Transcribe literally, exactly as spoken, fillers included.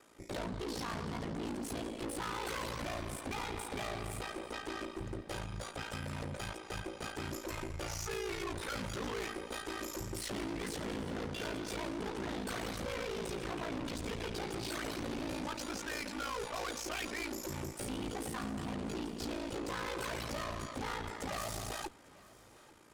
Don't be shy, let the music inside. Dance, dance, dance. See, you can do it. Swing is swing, no dance on the plane. It's very easy, come on, just take a chance and shine. Watch the stage now, how exciting! See the sun can reach it in time. Tap, tap, tap.